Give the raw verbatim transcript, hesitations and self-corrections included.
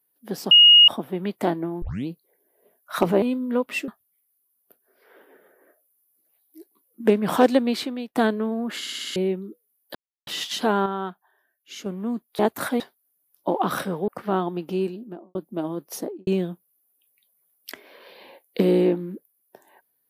וסוחבים איתנו חוויים לא פשוטים. במיוחד למישהי מאיתנו שהשונות יד חיים או אחרות כבר מגיל מאוד מאוד צעיר.